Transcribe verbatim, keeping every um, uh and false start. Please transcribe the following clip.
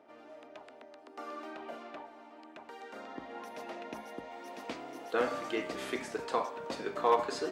Don't forget to fix the top to the carcasses.